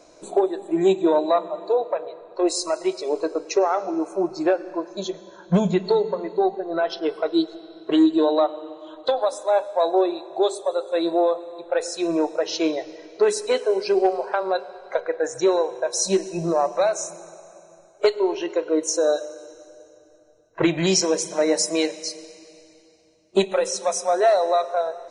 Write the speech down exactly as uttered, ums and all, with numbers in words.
входят в религию Аллаха толпами, то есть, смотрите, вот этот Чуам Юфуд, девятый год хиджры, люди толпами, толпами начали входить в религию Аллаха, то восславь хвалой Господа твоего и проси у него прощения. То есть это уже, о Мухаммад, как это сделал Тафсир Ибн Аббас, это уже, как говорится, приблизилась твоя смерть. И восхваляй Аллаха